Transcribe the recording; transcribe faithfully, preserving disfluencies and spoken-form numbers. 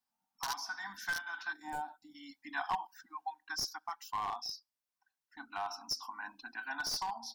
Außerdem förderte er die Wiederaufführung des Repertoires für Blasinstrumente der Renaissance